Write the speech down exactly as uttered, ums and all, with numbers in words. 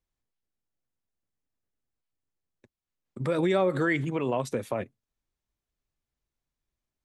But we all agree he would have lost that fight.